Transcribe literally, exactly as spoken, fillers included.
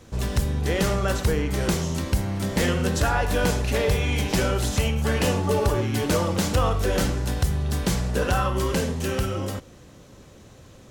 In Las Vegas, in the tiger cage of Siegfried and Roy, you know there's nothing that I wouldn't do.